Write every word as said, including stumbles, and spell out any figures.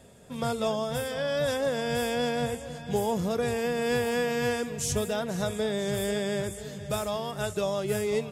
ملائک محرم شدن همه برای ادای این